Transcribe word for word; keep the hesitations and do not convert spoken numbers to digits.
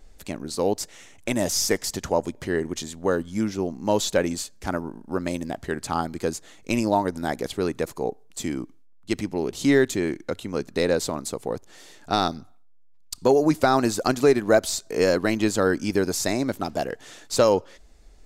results in a six to twelve week period, which is where usual most studies kind of remain in that period of time, because any longer than that gets really difficult to get people to adhere, to accumulate the data, so on and so forth. Um, but what we found is undulated reps uh, ranges are either the same, if not better. So